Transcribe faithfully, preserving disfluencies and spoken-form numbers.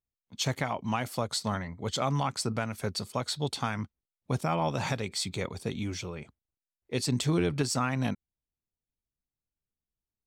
check out MyFlexLearning, which unlocks the benefits of flexible time without all the headaches you get with it usually. Its intuitive design and